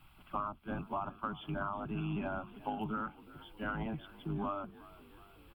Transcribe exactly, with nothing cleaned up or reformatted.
confident, a lot of personality, uh, older, experienced to uh,